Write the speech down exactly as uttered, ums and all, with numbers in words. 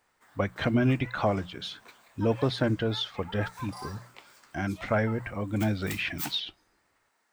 by community colleges, local centers for deaf people, and private organizations.